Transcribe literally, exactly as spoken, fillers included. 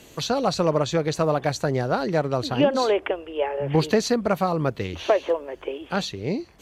la celebració aquesta de la castanyada al llarg dels anys? Jo no l'he canviada. Vostè sí. sempre fa el mateix? Faig el mateix. Ah, sí?